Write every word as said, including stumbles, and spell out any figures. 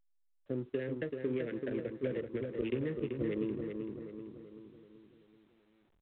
Son plantas que llevan tanto flores masculinas y femeninas.